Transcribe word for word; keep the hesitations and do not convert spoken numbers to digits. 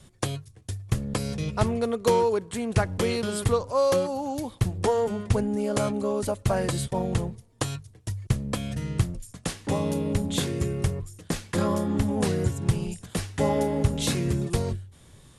I'm gonna go where dreams like rivers flow. Whoa, when the alarm goes off, I just wanna. Won't you come with me? Won't you?